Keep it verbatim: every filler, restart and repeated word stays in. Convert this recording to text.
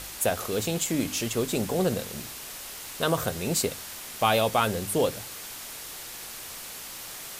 在核心区域持球进攻的能力，那么很明显八一八能做的。